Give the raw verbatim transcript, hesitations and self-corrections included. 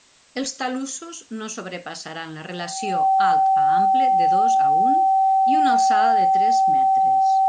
Els talussos no sobrepassaran la relació alt a ample de dos a un i una alçada de tres metres.